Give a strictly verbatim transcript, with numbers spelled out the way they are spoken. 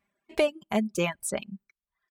and dancing.